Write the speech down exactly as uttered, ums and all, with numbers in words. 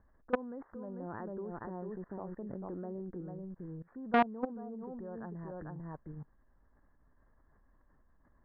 So Miss Miller at those times was softened into melancholy. She by no means appeared unhappy.